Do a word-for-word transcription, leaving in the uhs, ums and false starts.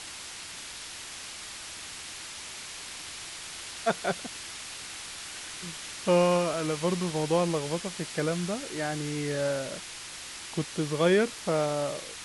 اه انا برضو موضوع اللخبطه في الكلام ده يعني، آه، كنت صغير ف